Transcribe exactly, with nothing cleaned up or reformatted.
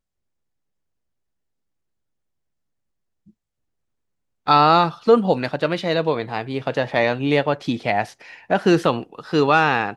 อ่ารุ่นผมเนี่ยเขาจะไม่ใช้ระบบเป็นทางพี่เขาจะใช้เรียกว่า ที แคส ก็คือสมคือว่า